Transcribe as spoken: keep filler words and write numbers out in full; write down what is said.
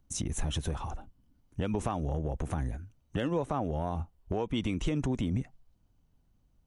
己才是最好的。人不犯我，我不犯人；人若犯我，我必定天诛地灭。